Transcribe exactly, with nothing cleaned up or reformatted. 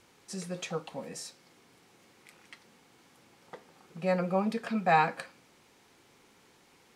This is the turquoise. Again, I'm going to come back